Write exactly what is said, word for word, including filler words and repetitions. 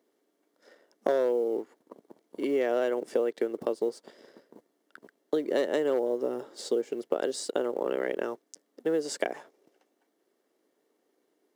Oh, yeah, I don't feel like doing the puzzles. Like, I, I know all the solutions, but I just, I don't want it right now. Anyways, this guy.